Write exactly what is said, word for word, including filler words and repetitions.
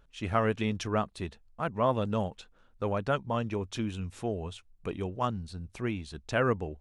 she hurriedly interrupted. "I'd rather not, though I don't mind your twos and fours, but your ones and threes are terrible.